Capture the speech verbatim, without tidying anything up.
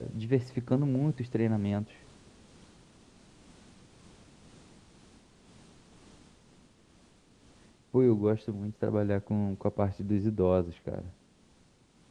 diversificando muito os treinamentos. Pô, eu gosto muito de trabalhar com, com a parte dos idosos, cara.